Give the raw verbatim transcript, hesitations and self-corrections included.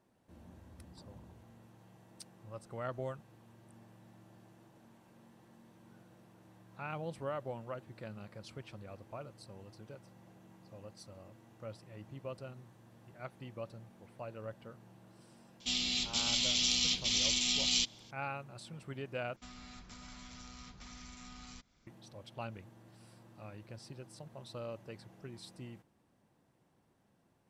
So let's go airborne. And once we're airborne, right, we can uh, can switch on the autopilot. So let's do that. So let's uh, press the A P button, the F D button for flight director, and then switch on the autopilot. And as soon as we did that, it starts climbing. Uh, you can see that sometimes uh, takes a pretty steep